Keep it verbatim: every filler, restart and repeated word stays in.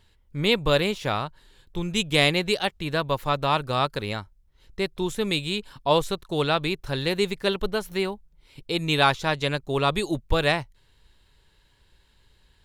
में ब'रें शा तुं'दी गैह्‌नें दी हट्टी दा वफादार गाह्क रेहा आं, ते तुस मिगी औसत कोला बी थल्ले दे विकल्प दसदे ओ? एह् निराशाजनक कोला बी उप्पर ऐ।